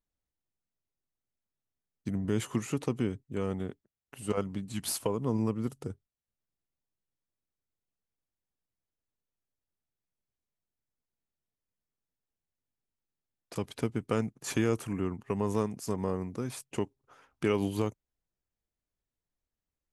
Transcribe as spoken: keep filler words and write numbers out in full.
yirmi beş kuruşa tabii yani güzel bir cips falan alınabilir de. Tabii tabii, ben şeyi hatırlıyorum. Ramazan zamanında işte çok biraz uzak